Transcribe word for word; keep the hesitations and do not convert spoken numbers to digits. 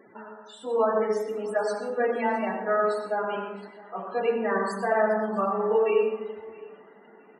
v súlade s tými zaslúbeniami a proroctvami, o ktorých nám stará zmluva hovorí,